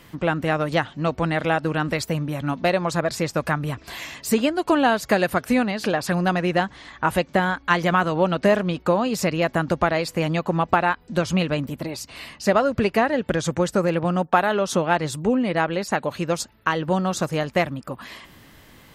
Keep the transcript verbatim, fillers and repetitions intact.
planteado ya no ponerla durante este invierno. Veremos a ver si esto cambia. Siguiendo con las calefacciones, la segunda medida afecta al llamado bono térmico y sería tanto para este año como para dos mil veintitrés. Se va a duplicar el presupuesto del bono para los hogares vulnerables acogidos al bono social térmico.